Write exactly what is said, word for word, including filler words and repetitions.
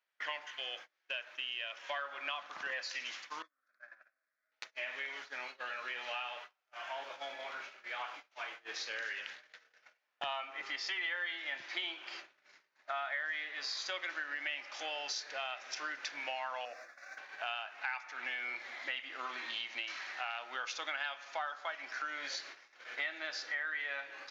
comfortable that the uh, fire would not progress any further than that. And we was going to reallow uh, all the homeowners to be occupied this area. Um, if you see the area in pink, uh, area is still going to be remain closed uh, through tomorrow uh, afternoon, maybe early evening. Uh, we're still going to have firefighting crews in this area